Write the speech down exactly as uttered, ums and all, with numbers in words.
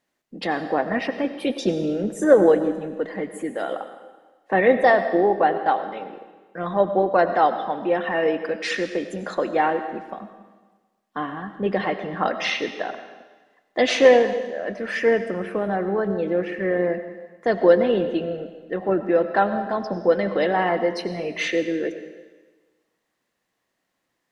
展馆，但是它具体名字我已经不太记得了，反正在博物馆岛那里。然后博物馆岛旁边还有一个吃北京烤鸭的地方，啊，那个还挺好吃的。但是呃，就是怎么说呢？如果你就是在国内已经，或者比如刚刚从国内回来再去那里吃，就有